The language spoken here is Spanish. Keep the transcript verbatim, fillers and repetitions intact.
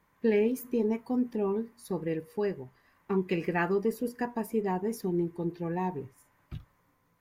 Blaze tiene control sobre el fuego, aunque el grado de sus capacidades son incontrolables.